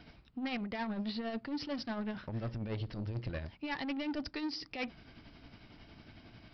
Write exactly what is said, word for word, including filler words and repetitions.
Nee, maar daarom hebben ze kunstles nodig. Om dat een beetje te ontwikkelen. Ja, en ik denk dat kunst... Kijk,